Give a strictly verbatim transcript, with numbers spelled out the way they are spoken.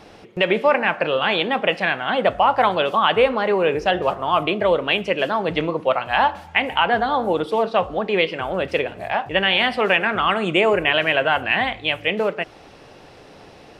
இந்த before and ஆஃப்டர்லாம் என்ன பிரச்சனைனா இதை பார்க்குறவங்களுக்கும் அதே மாதிரி ஒரு ரிசல்ட் வரணும் அப்படின்ற ஒரு மைண்ட் செட்டில் தான் அவங்க ஜிம்முக்கு போகிறாங்க. அண்ட் அதை தான் அவங்க ஒரு சோர்ஸ் ஆஃப் மோட்டிவேஷனாகவும் வச்சிருக்காங்க. இதை நான் ஏன் சொல்கிறேன்னா நானும் இதே ஒரு நிலைமையில தான் இருந்தேன். என் ஃப்ரெண்டு ஒருத்தன்